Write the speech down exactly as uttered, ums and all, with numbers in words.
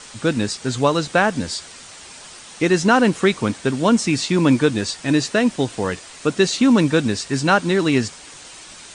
goodness as well as badness. It is not infrequent that one sees human goodness and is thankful for it, but this human goodness is not nearly as